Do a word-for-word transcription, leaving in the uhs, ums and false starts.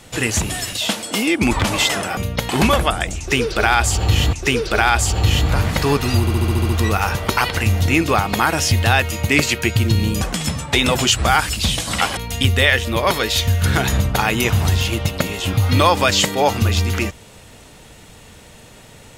presentes. E muito misturado. Turma vai. Tem praças, tem praças, tá todo mundo lá, aprendendo a amar a cidade desde pequenininho. Tem novos parques, ideias novas, aí é com a gente mesmo. Novas formas de pensar.